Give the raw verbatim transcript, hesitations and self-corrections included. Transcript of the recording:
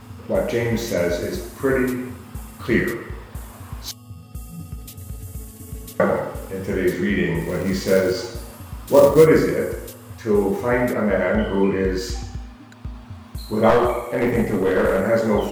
what James says is pretty clear. In today's reading, when he says, what good is it to find a man who is without anything to wear and has no